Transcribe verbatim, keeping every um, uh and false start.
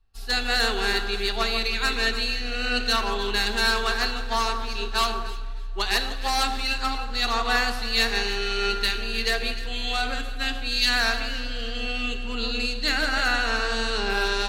السماوات بغير عمد ترونها وألقى في الأرض وألقى في الأرض رواسي أن تميد بكم وبث فيها من كل دابة